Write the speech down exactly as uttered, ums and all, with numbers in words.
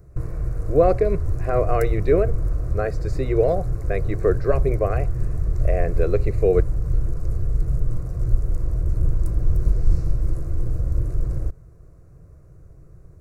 Welcome. How are you doing? Nice to see you all. Thank you for dropping by, and uh, looking forward.